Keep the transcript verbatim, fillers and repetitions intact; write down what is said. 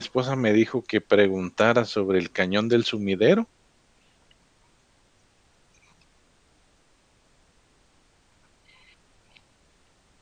esposa me dijo que preguntara sobre el cañón del sumidero.